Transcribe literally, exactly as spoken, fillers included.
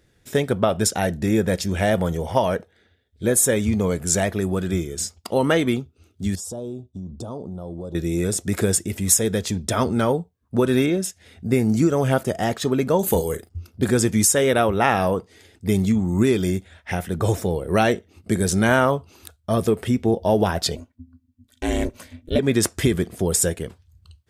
Think about this idea that you have on your heart. Let's say you know exactly what it is. Or maybe you say you don't know what it is, because if you say that you don't know what it is, then you don't have to actually go for it. Because if you say it out loud, then you really have to go for it, right? Because now other people are watching. And let me just pivot for a second.